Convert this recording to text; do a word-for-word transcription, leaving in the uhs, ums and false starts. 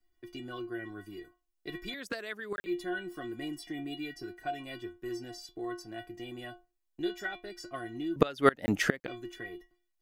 fifty milligram review. It appears that everywhere you turn, from the mainstream media to the cutting edge of business, sports, and academia, nootropics are a new buzzword and trick of the trade.